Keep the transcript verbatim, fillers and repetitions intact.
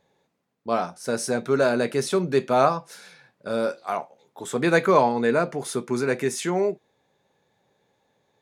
Voilà, ça c'est un peu la, la question de départ. Euh, alors, qu'on soit bien d'accord, hein, on est là pour se poser la question